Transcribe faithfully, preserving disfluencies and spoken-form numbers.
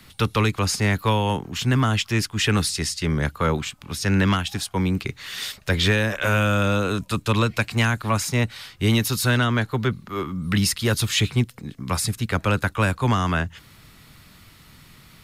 to tolik vlastně jako, už nemáš ty zkušenosti s tím, jako jo, už prostě nemáš ty vzpomínky. Takže uh, to, tohle tak nějak vlastně je něco, co je nám jakoby blízký a co všichni vlastně v té kapele takhle jako máme.